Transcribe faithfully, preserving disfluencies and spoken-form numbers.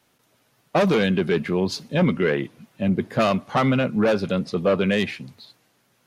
Other individuals emigrate and become permanent residents of other nations.